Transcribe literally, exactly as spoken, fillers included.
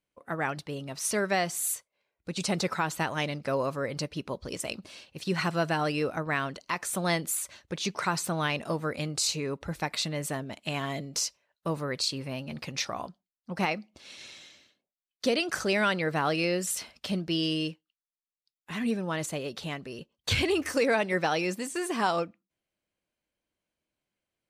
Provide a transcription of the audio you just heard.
around being of service, but you tend to cross that line and go over into people pleasing. If you have a value around excellence, but you cross the line over into perfectionism and overachieving and control. Okay. Getting clear on your values can be, I don't even want to say it can be, getting clear on your values. This is how